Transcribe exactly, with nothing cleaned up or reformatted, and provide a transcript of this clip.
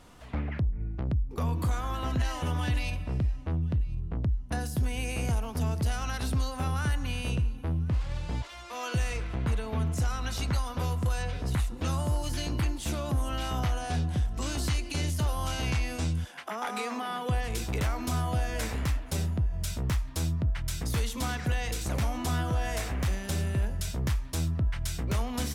Go cry while I'm down on my knee. That's me, I don't talk down, I just move how I need. Oh, late, hit her one time, now she going both ways. She knows in control, all that bullshit gets over you. I get my way, get out my way. Switch my place, I'm on my way.